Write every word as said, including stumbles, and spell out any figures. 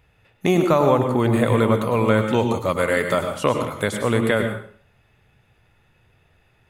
Niin kauan kuin he olivat olleet luokkakavereita, Sokrates oli käy...